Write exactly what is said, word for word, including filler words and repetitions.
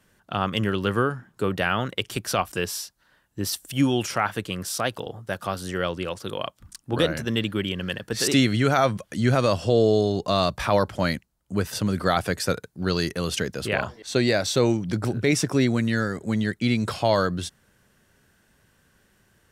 um, in your liver go down, it kicks off this this fuel trafficking cycle that causes your L D L to go up. We'll right. get into the nitty gritty in a minute. But Steve, you have you have a whole uh, PowerPoint with some of the graphics that really illustrate this yeah. well. So yeah, so the, basically when you're when you're eating carbs,